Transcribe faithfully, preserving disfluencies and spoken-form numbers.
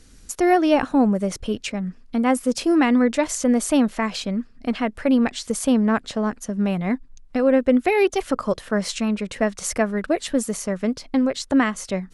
thoroughly at home with his patron, and as the two men were dressed in the same fashion, and had pretty much the same nonchalance of manner, it would have been very difficult for a stranger to have discovered which was the servant and which the master.